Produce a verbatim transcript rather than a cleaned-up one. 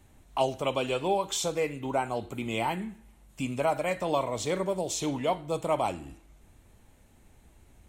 El treballador excedent durant el primer any tindrà dret a la reserva del seu lloc de treball.